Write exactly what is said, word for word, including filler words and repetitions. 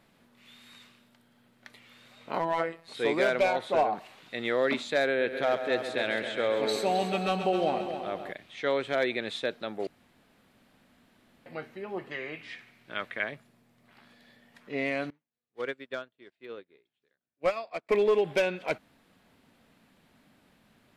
All right, so, so you got them all set off. And you already set it at top dead center, so... So cylinder number one. Okay. Show us how you're going to set number one. My feeler gauge. Okay. And... What have you done to your feeler gauge there? Well, I put a little bend... I